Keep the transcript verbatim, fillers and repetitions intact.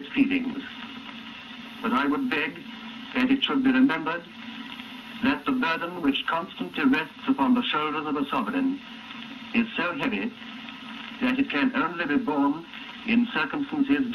feelings. But I would beg that it should be remembered that the burden which constantly rests upon the shoulders of a sovereign is so heavy that it can only be borne in circumstances